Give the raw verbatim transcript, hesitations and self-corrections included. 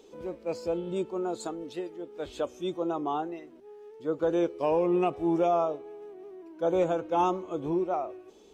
जो तसल्ली को न समझे, जो तशफ़ी को न माने, जो करे कौल न पूरा, करे हर काम अधूरा।